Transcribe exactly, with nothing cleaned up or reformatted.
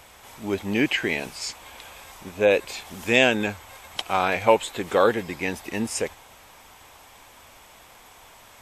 with nutrients that then uh, helps to guard it against insect